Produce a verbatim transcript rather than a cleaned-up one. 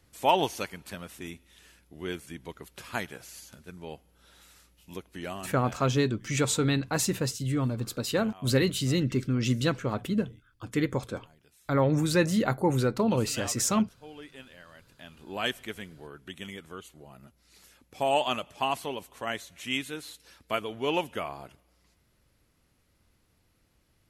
follow Second Timothy with the book of Titus, and then we'll faire un trajet de plusieurs semaines assez fastidieux en navette spatiale, vous allez utiliser une technologie bien plus rapide, un téléporteur. Alors on vous a dit à quoi vous attendre et c'est assez simple. Paul, an apostle of Christ Jesus, by the will of God,